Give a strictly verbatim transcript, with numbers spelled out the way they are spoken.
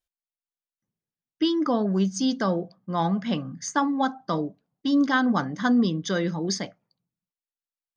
邊個會知道昂坪深屈道邊間雲吞麵最好食